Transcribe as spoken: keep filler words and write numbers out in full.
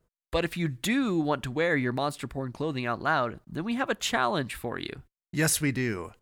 But if you do want to wear your monster porn clothing out loud, then we have a challenge for you. Yes, we do.